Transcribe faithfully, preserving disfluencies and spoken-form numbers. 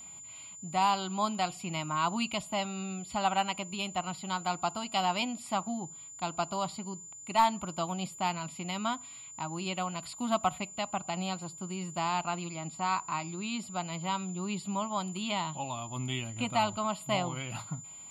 del món del cinema. Avui que estem celebrant aquest Dia Internacional del Petó i que de ben segur que el petó ha sigut gran protagonista en el cinema, avui era una excusa perfecta per tenir els estudis de Ràdio Llançà a Lluís Benejam. Lluís, molt bon dia. Hola, bon dia. Què, Què tal? tal, com esteu? Molt bé.